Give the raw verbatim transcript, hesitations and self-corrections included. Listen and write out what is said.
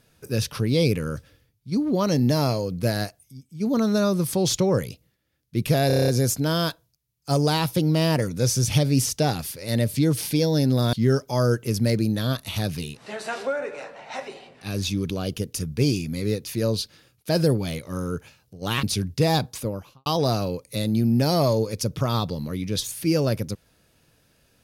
this creator, you want to know that you want to know the full story, because it's not a laughing matter. This is heavy stuff. And if you're feeling like your art is maybe not heavy, there's that word again, heavy, as you would like it to be, maybe it feels featherweight or lacks or depth or hollow, and you know it's a problem, or you just feel like it's a